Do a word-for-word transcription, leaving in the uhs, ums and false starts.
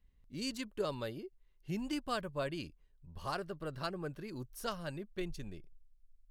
Egypt అమ్మాయి హిందీ పాట పాడి భారత ప్రధాన మంత్రి ఉత్సాహాన్ని పెంచింది.